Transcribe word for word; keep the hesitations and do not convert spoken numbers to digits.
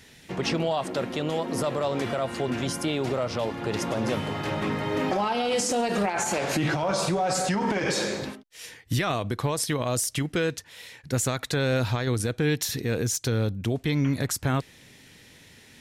Почему автор кино забрал микрофон Вестей и угрожал корреспонденту? Why are you so aggressive? Because you are stupid. Ja, because you are stupid. Das sagte Hajo Seppelt. Er ist äh, Doping-Experte.